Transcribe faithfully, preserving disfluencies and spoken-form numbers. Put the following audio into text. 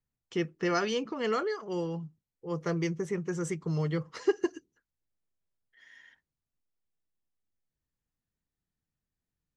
¿Que te va bien con el óleo o, o también te sientes así como yo?